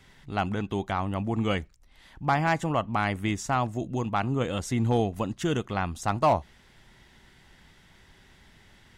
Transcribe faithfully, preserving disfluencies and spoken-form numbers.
làm đơn tố cáo nhóm buôn người. Bài hai trong loạt bài Vì sao vụ buôn bán người ở Sinh Hồ vẫn chưa được làm sáng tỏ.